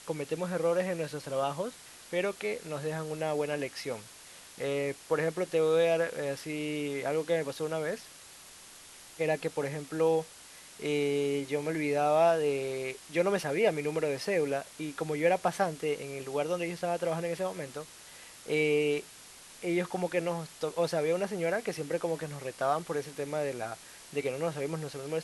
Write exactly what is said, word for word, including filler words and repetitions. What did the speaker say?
cometemos errores en nuestros trabajos, pero que nos dejan una buena lección. Eh, por ejemplo, te voy a dar eh, así algo que me pasó una vez. Era que, por ejemplo, eh, yo me olvidaba de... Yo no me sabía mi número de cédula, y como yo era pasante en el lugar donde yo estaba trabajando en ese momento, eh, ellos como que nos... O sea, había una señora que siempre como que nos retaban por ese tema de la de que no nos sabíamos nuestro número